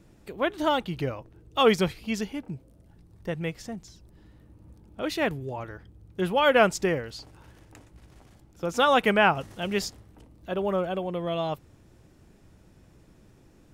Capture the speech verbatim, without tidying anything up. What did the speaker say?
Where did Honky go? Oh, he's a, he's a hidden. That makes sense. I wish I had water. There's water downstairs. So it's not like I'm out. I'm just I don't want to I don't want to run off.